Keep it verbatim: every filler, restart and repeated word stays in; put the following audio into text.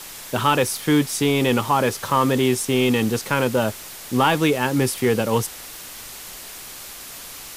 the hottest food scene and the hottest comedy scene and just kind of the lively atmosphere that Osaka